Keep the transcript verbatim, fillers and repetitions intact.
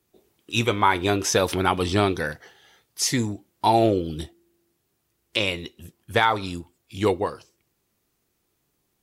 even my young self when I was younger, to own and value your worth.